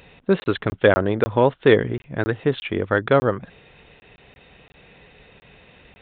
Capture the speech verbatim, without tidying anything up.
This is confounding the whole theory and the history of our government.